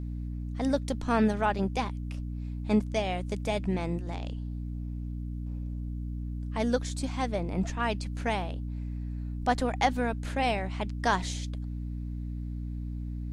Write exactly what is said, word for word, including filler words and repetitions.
I looked upon the rotting deck, and there the dead men lay. I looked to heaven and tried to pray, but or ever a prayer had gushed